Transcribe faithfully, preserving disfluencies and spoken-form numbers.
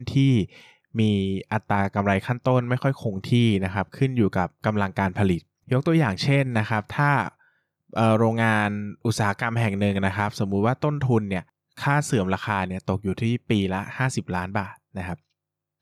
ที่มีอัตรากำไรขั้นต้นไม่ค่อยคงที่นะครับขึ้นอยู่กับกำลังการผลิตยกตัวอย่างเช่นนะครับถ้าโรงงานอุตสาหกรรมแห่งหนึ่งนะครับสมมุติว่าต้นทุนเนี่ยค่าเสื่อมราคาเนี่ยตกอยู่ที่ปีละห้าสิบล้านบาทนะครับ